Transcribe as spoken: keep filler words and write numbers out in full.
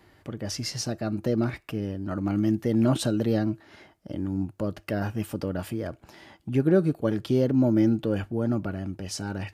porque así se sacan temas que normalmente no saldrían en un podcast de fotografía. Yo creo que cualquier momento es bueno para empezar a